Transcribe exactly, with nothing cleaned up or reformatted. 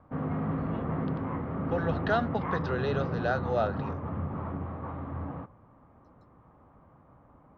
por los campos petroleros del Lago Agrio.